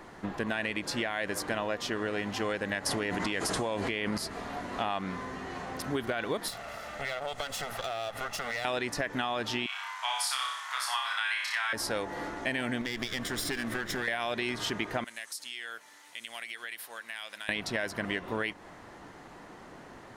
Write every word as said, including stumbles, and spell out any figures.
The nine eighty Ti that's going to let you really enjoy the next wave of D X twelve games. Um, we've got, whoops, we got a whole bunch of uh, virtual reality technology. Also goes along with the nine eighty Ti, so anyone who may be interested in virtual reality should be coming next year, and you want to get ready for it now, the nine eighty Ti is going to be a great